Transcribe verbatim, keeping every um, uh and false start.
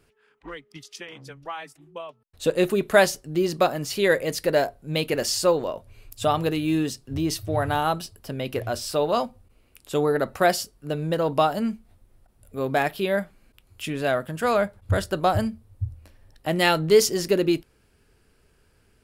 break these chains and rise above. So if we press these buttons here, it's gonna make it a solo. So I'm gonna use these four knobs to make it a solo. So we're gonna press the middle button, go back here, choose our controller, press the button, and now this is gonna be